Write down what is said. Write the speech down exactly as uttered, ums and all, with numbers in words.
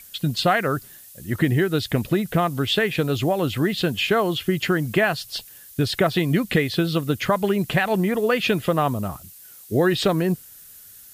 Insider, and you can hear this complete conversation as well as recent shows featuring guests discussing new cases of the troubling cattle mutilation phenomenon. Worrisome in